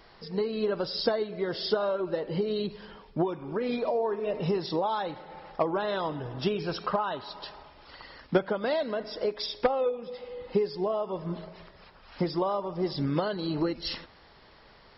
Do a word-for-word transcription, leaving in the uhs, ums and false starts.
need of a Savior so that he would reorient his life around Jesus Christ. The commandments exposed his love of his love of his money, which